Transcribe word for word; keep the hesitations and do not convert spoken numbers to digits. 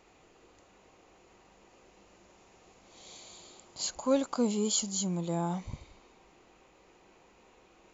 сколько весит земля